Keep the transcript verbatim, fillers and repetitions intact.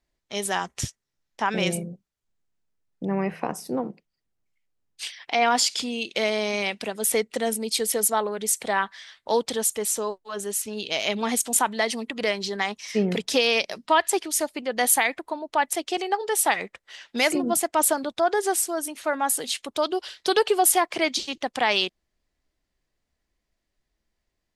Exato. Tá mesmo. É, não é fácil, não. É, eu acho que é, para você transmitir os seus valores para outras pessoas, assim, é é uma responsabilidade muito grande, né? Sim, Porque pode ser que o seu filho dê certo, como pode ser que ele não dê certo. Mesmo sim, você passando todas as suas informações, tipo, todo, tudo que você acredita para ele.